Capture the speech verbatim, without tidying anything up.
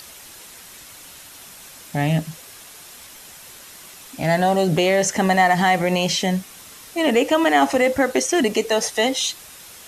right? And I know those bears coming out of hibernation, you know, they coming out for their purpose too, to get those fish.